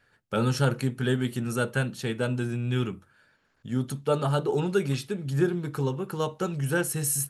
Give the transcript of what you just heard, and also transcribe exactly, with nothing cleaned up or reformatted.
Ben o şarkıyı playback'ini zaten şeyden de dinliyorum. YouTube'dan da hadi onu da geçtim. Giderim bir klaba. Klaptan güzel ses